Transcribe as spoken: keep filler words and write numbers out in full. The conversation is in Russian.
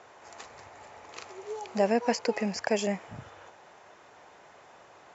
давай поступим скажи